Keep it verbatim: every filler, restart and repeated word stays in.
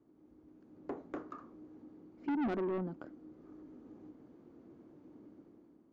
фильм орленок